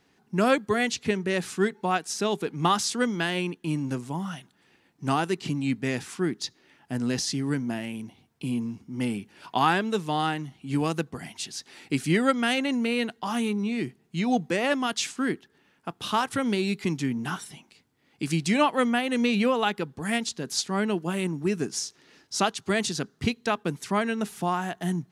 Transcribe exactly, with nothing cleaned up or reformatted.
No branch can bear fruit by itself. It must remain in the vine. Neither can you bear fruit unless you remain in me. I am the vine, you are the branches. If you remain in me and I in you, you will bear much fruit. Apart from me, you can do nothing. If you do not remain in me, you are like a branch that's thrown away and withers. Such branches are picked up and thrown in the fire and